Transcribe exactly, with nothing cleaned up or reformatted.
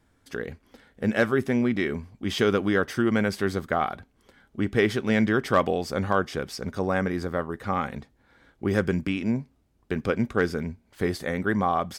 ministry. In everything we do, we show that we are true ministers of God. We patiently endure troubles and hardships and calamities of every kind. We have been beaten, been put in prison, faced angry mobs,